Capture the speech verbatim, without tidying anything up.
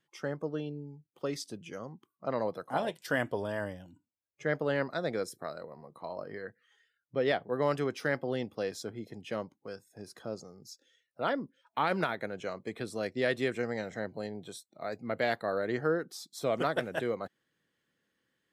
trampoline place to jump. I don't know what they're called. I like trampoliarium. Trampoliarium. I think that's probably what I'm going to call it here. But yeah, we're going to a trampoline place so he can jump with his cousins. And I'm I'm not going to jump because like the idea of jumping on a trampoline, just I, my back already hurts. So I'm not going to do it. My